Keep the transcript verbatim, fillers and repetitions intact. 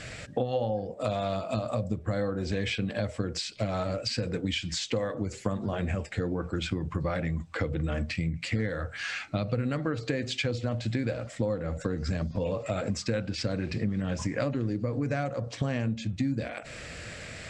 all uh, of the prioritization efforts uh, said that we should start with frontline healthcare workers who are providing COVID nineteen care. Uh, but a number of states chose not to do that. Florida, for example, uh, instead decided to immunize the elderly, but without a plan to do that.